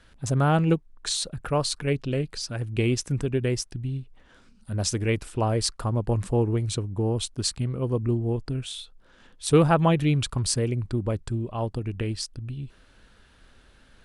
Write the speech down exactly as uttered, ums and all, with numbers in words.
As a man looks across great lakes, I have gazed into the days to be, and as the great flies come upon four wings of ghost to skim over blue waters, so have my dreams come sailing two by two out of the days to be.